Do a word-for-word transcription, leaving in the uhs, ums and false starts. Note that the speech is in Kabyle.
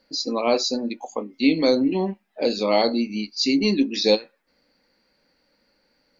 ssneɣ-asen deg uxeddim rnu aẓɣal i d-yettilin deg uzal.